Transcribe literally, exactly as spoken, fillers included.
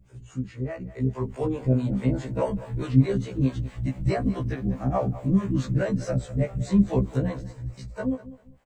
sugere, ele propõe encaminhamentos. Então, eu diria o seguinte, que dentro do tribunal, um dos grandes aspectos importantes estão